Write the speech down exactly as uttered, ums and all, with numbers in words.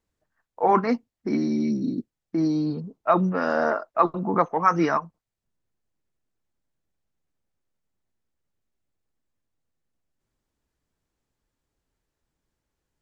ôn ấy thì thì ông ờ, ông có gặp khó khăn gì không?